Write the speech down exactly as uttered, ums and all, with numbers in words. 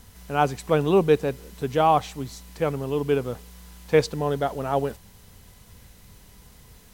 And I was explaining a little bit that to Josh, we telling him a little bit of a testimony about when I went